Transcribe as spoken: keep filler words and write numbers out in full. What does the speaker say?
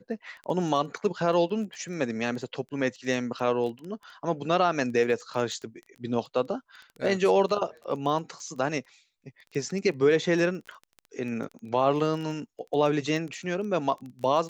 onun mantıklı bir karar olduğunu düşünmedim. Yani mesela toplumu etkileyen bir karar olduğunu. Ama buna rağmen devlet karıştı bir, bir noktada. Bence evet. orada mantıksız. Hani kesinlikle böyle şeylerin yani varlığının olabileceğini düşünüyorum ve ma- bazı